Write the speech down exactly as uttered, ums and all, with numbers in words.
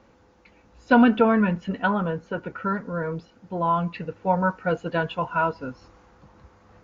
Some adornments and elements of the current rooms belong to the former presidential houses.